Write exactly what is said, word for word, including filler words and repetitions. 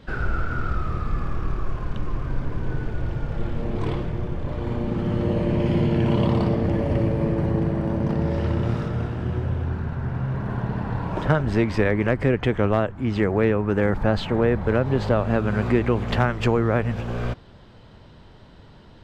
I'm zigzagging. I could have took a lot easier way over there, faster way, but I'm just out having a good old time joyriding.